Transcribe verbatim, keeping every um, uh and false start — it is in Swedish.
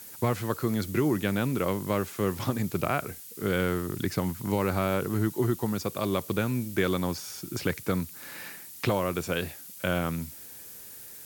Varför var kungens bror Gyanendra? Varför var han inte där? Eh, liksom, var det här, hur, och hur kommer det sig att alla på den delen av släkten klarade sig? Eh,